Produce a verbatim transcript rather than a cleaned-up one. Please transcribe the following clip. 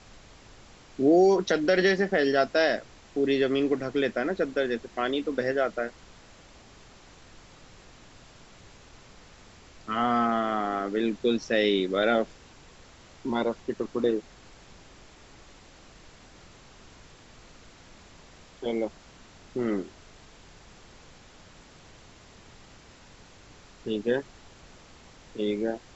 वो चद्दर जैसे फैल जाता है, पूरी जमीन को ढक लेता है ना चद्दर जैसे, पानी तो बह जाता है। हाँ बिल्कुल सही, बर्फ। बर्फ के टुकड़े। चलो। हम्म। ठीक है। ठीक है।